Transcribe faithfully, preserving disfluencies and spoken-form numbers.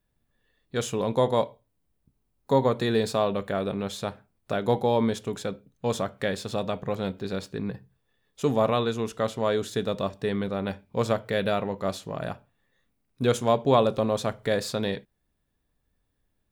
Jos sulla on koko, koko tilin saldo käytännössä tai koko omistukset osakkeissa sataprosenttisesti, niin sun varallisuus kasvaa just sitä tahtia, mitä ne osakkeiden arvo kasvaa. Ja jos vaan puolet on osakkeissa, niin